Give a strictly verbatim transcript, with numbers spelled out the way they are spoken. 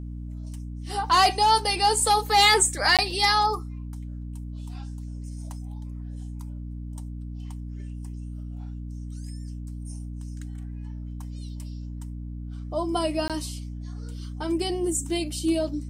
I know, they go so fast, right, yo? Oh my gosh. I'm getting this big shield.